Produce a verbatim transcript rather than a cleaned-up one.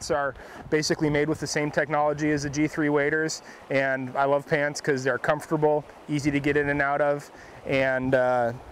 are basically made with the same technology as the G three waders, and I love pants because they're comfortable, easy to get in and out of, and uh,